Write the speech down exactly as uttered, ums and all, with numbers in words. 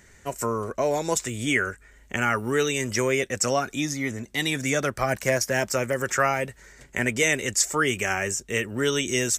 for, oh, almost a year, and I really enjoy it. It's a lot easier than any of the other podcast apps I've ever tried. And again, it's free, guys. It really is